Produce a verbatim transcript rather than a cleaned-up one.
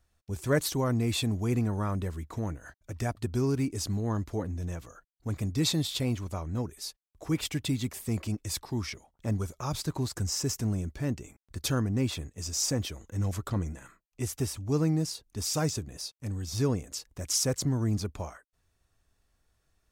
With threats to our nation waiting around every corner, adaptability is more important than ever. When conditions change without notice, quick strategic thinking is crucial. And with obstacles consistently impending, determination is essential in overcoming them. It's this willingness, decisiveness, and resilience that sets Marines apart.